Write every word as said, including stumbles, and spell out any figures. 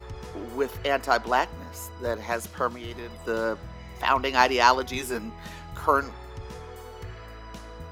with anti-blackness that has permeated the founding ideologies and current